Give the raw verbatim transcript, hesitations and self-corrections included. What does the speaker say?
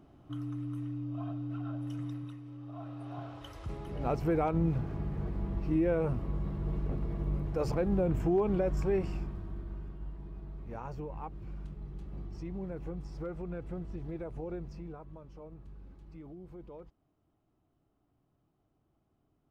Und als wir dann hier das Rennen dann fuhren letztlich, ja so ab siebenhundertfünfzig, zwölfhundertfünfzig Meter vor dem Ziel hat man schon die Rufe Deutschland.